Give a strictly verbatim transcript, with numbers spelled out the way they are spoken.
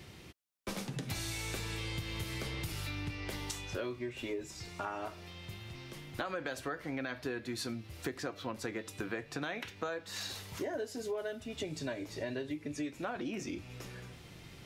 So here she is. Uh, not my best work. I'm gonna have to do some fix-ups once I get to the Vic tonight, but yeah, this is what I'm teaching tonight, and as you can see, it's not easy.